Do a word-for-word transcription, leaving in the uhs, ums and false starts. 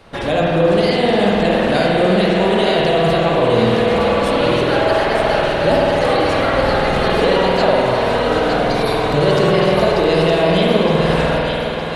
Dalam dua minit dalam dua minit lima minit dalam masa apa dia? Ya? Saya tak tahu. Kalau tu saya tak tahu tu yang saya ni tu.